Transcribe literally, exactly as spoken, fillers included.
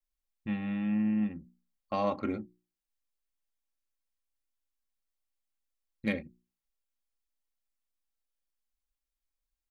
음. 아 그래요? 네.